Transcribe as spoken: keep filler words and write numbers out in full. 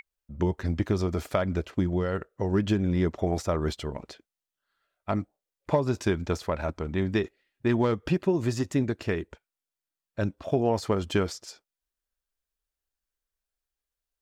book and because of the fact that we were originally a Provençal restaurant. I'm positive that's what happened. They, they were people visiting the Cape, and Provence was just